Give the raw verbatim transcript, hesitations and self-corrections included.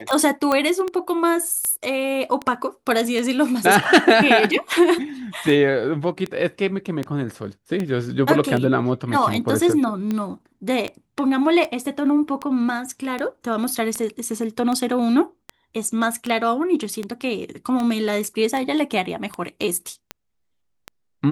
O sea, tú eres un poco más eh, opaco, por así decirlo, más oscuro que ella. Sí, eh, un poquito. Es que me quemé con el sol. Sí, yo, yo por lo Ok, que ando en la moto me no, quemo por el entonces sol. no, no. De, pongámosle este tono un poco más claro. Te voy a mostrar, este, este es el tono cero uno. Es más claro aún y yo siento que como me la describes a ella le quedaría mejor este.